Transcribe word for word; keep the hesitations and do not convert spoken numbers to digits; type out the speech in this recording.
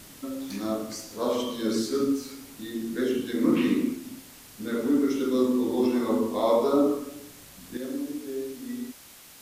на страшния съд и вечните мъки, на които ще бъдат положени в ада демоните и